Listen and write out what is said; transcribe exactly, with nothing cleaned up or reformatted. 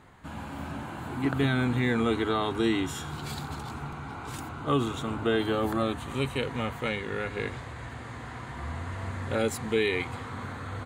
Get down in here and look at all these. Those are some big old roaches. Look at my finger right here. That's big.